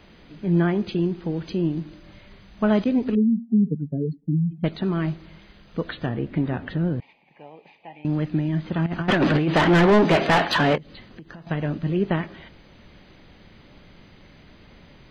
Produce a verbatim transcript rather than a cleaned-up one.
in nineteen fourteen. Well, I didn't believe either of those things. I said to my book study conductor, the girl studying with me, I said, I, I don't believe that, and I won't get baptized because I don't believe that.